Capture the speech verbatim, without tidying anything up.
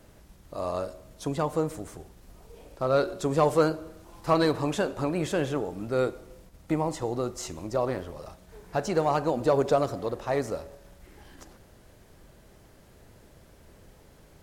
呃，钟孝芬夫妇，他的钟孝芬，他那个彭胜彭立胜是我们的乒乓球的启蒙教练什么的，还记得吗？他跟我们教会粘了很多的拍子。